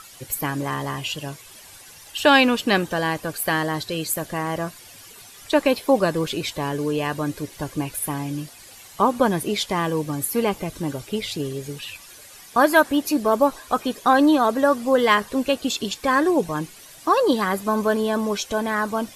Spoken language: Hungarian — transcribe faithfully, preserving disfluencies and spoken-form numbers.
több számlálásra. Sajnos nem találtak szállást éjszakára, csak egy fogadós istállójában tudtak megszállni. Abban az istállóban született meg a kis Jézus. Az a pici baba, akit annyi ablakból láttunk egy kis istállóban? Annyi házban van ilyen mostanában,